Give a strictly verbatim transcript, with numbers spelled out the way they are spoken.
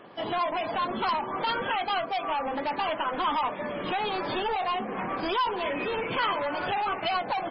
这时候会伤害伤害到这个我们的拜访号哈，所以请我们只要眼睛看，我们千万不要动。